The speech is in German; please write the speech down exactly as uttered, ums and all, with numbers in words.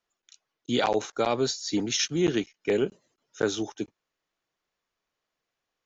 Die Aufgabe ist ziemlich schwierig, gell?, versuchte